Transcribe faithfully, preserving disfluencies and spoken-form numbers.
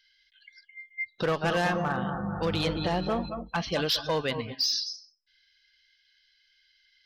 Programa orientado hacia los jóvenes.